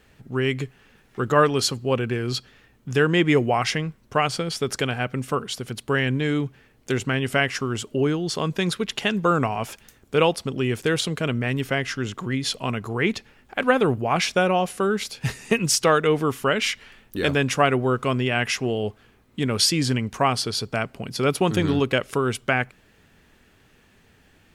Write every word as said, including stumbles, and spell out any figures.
rig, regardless of what it is, there may be a washing process that's going to happen first. If it's brand new, there's manufacturer's oils on things which can burn off, but ultimately if there's some kind of manufacturer's grease on a grate, I'd rather wash that off first and start over fresh yeah. and then try to work on the actual, you know, seasoning process at that point. So that's one thing mm-hmm. to look at first back.